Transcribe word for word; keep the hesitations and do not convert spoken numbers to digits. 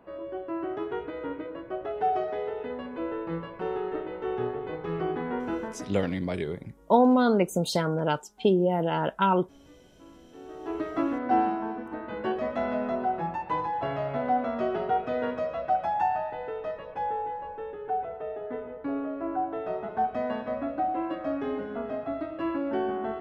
Learning by doing. Om man liksom känner att P R är allt.